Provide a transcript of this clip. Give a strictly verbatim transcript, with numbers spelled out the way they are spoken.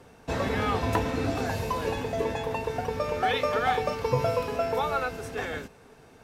Ready? All right. Falling up the stairs.